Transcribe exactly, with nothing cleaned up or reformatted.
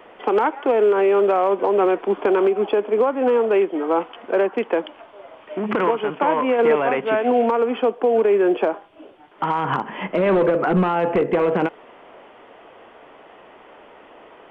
Sam aktuelna i onda, onda me puste na miru četiri godine i onda iznova. Recite. Upravo sam to htjela reći. Može sad je malo više od pol ure idem ča. Aha, evo ga, ma, htjela sam